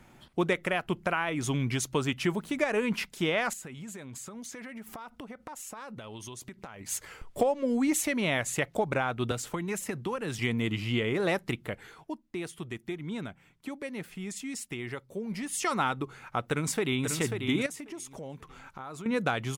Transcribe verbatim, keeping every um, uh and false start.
O decreto traz um dispositivo que garante que essa isenção seja de fato repassada aos hospitais. Como o I C M S é cobrado das fornecedoras de energia elétrica, o texto determina que o benefício esteja condicionado à transferência, transferência desse desconto às unidades